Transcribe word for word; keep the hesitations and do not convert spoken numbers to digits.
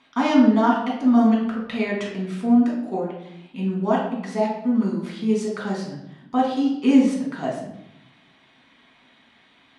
I am not at the moment prepared to inform the court in what exact remove he is a cousin, but he is a cousin.